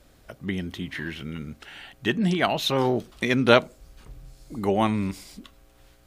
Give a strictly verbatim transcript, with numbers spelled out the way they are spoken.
being teachers. And didn't he also end up going